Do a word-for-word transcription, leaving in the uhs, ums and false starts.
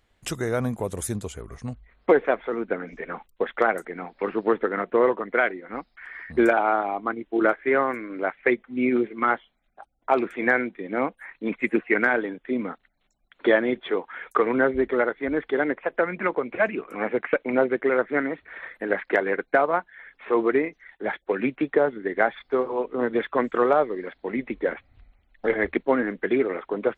Mucho que ganen cuatrocientos euros, ¿no? Pues absolutamente no. Pues claro que no. Por supuesto que no. Todo lo contrario, ¿no? La manipulación, la fake news más alucinante, ¿no? Institucional encima, que han hecho con unas declaraciones que eran exactamente lo contrario, unas, exa- unas declaraciones en las que alertaba sobre las políticas de gasto eh, descontrolado y las políticas eh, que ponen en peligro las cuentas